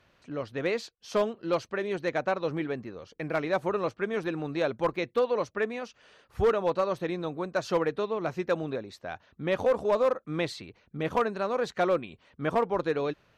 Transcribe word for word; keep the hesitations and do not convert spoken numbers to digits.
Los de B E S son los premios de Qatar dos mil veintidós. En realidad fueron los premios del Mundial, porque todos los premios fueron votados teniendo en cuenta sobre todo la cita mundialista. Mejor jugador, Messi. Mejor entrenador, Scaloni. Mejor portero, el...